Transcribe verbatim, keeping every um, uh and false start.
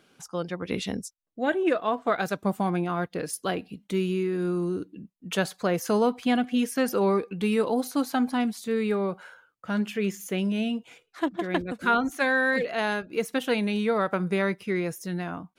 classical interpretations. What do you offer as a performing artist? Like, do you just play solo piano pieces, or do you also sometimes do your country singing during the concert? Uh, especially in Europe, I'm very curious to know.